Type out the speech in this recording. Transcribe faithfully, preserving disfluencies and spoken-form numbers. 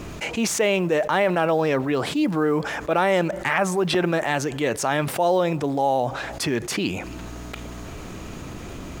He's saying that I am not only a real Hebrew, but I am as legitimate as it gets. I am following the law to a T.